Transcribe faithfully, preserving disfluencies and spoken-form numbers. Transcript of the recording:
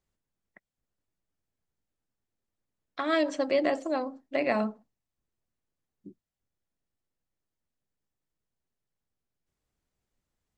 Ah, eu não sabia dessa não. Legal.